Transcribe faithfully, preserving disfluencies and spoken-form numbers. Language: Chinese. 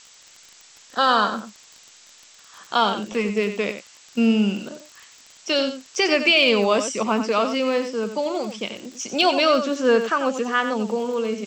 嗯。嗯，对对对，嗯，就这个电影我喜欢，主要是因为是公路片。其你有没有就是看过其他那种公路类型